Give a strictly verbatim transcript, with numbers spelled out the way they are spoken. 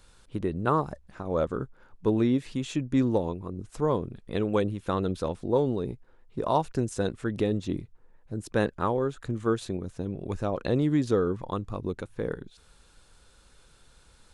He did not, however, believe he should be long on the throne, and when he found himself lonely, he often sent for Genji, and spent hours conversing with him without any reserve on public affairs.